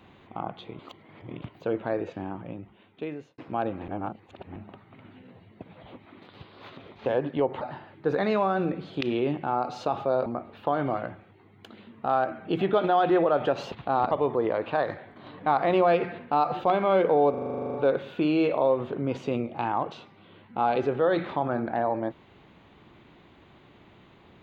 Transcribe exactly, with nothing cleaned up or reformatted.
uh, to you. So we pray this now in Jesus' mighty name. Amen. Said, your, does anyone here uh, suffer from FOMO? Uh, if you've got no idea what I've just, uh, probably okay. Uh, anyway, uh, FOMO, or the fear of missing out, uh, is a very common ailment